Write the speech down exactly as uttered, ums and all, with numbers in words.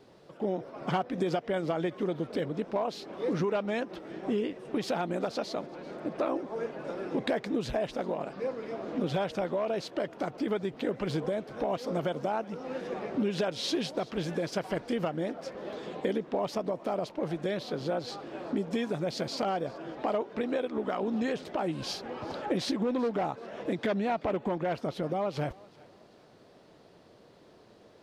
Com rapidez apenas a leitura do termo de posse, o juramento e o encerramento da sessão. Então, o que é que nos resta agora? Nos resta agora a expectativa de que o presidente possa, na verdade, no exercício da presidência efetivamente, ele possa adotar as providências, as medidas necessárias para, em primeiro lugar, unir este país. Em segundo lugar, encaminhar para o Congresso Nacional as reformas